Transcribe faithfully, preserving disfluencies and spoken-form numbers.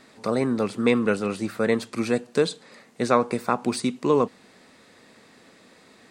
El talent dels membres dels diferents projectes és el que fa possible la